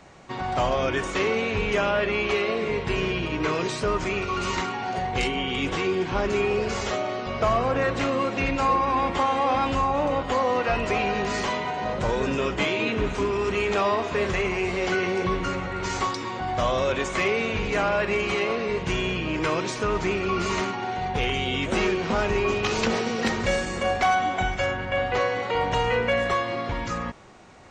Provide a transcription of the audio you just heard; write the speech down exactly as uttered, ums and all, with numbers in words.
और से यारी ये दिनो छवि এই দিনহানি তরে যদি নপাঙ পরাণবি কোনদিন ফুরি নফেলে তোর সেই ইয়ারি এ দিনর ছবি এই দিনহানি